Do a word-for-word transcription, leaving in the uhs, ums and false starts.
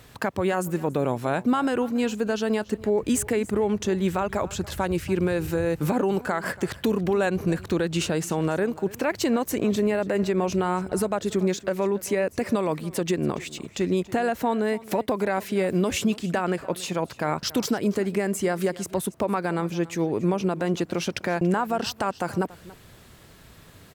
pojazdy wodorowe. Mamy również wydarzenia typu Escape Room, czyli walka o przetrwanie firmy w warunkach tych turbulentnych, które dzisiaj są na rynku. W trakcie Nocy Inżyniera będzie można zobaczyć również ewolucję technologii codzienności, czyli telefony, fotografie, nośniki danych od środka, sztuczna inteligencja, w jaki sposób pomaga nam w życiu. Można będzie troszeczkę na warsztatach, na